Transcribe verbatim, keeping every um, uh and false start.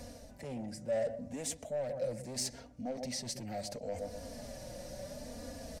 things that this part of this multi-system has to offer.